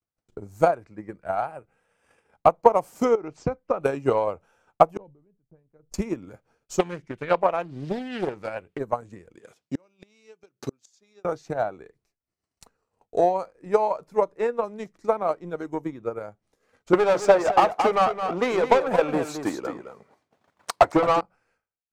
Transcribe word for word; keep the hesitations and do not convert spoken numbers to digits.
verkligen är. Att bara förutsätta det gör att jag behöver inte tänka till så mycket, utan jag bara lever evangeliet. Jag lever, pulserar kärlek. Och jag tror att en av nycklarna innan vi går vidare, så vill jag säga att kunna leva den här livsstilen. Att kunna